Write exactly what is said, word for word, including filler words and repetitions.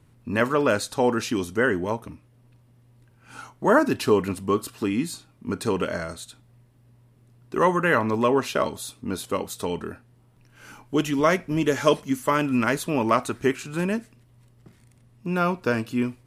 nevertheless told her she was very welcome. "Where are the children's books, please?" Matilda asked. "They're over there on the lower shelves," Miss Phelps told her. "Would you like me to help you find a nice one with lots of pictures in it?" "No, thank you,"